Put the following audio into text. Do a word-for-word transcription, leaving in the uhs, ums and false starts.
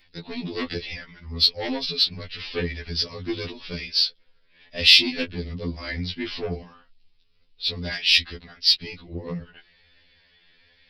The Queen looked at him and was almost as much afraid of his ugly little face as she had been of the lions before, so that she could not speak a word.